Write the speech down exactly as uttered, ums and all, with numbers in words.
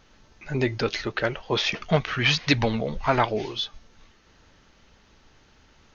Anecdote locale reçut en plus des bonbons à la rose.